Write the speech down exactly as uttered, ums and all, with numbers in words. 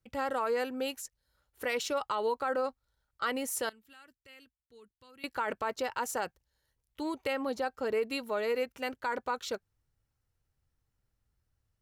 मेठा royal mix, Fresho avocado आनी sunflower तेल potpourri काडपाचे आसात, तूं ते म्हज्या खरेदी वळेरेंतल्यान काडपाक शकता?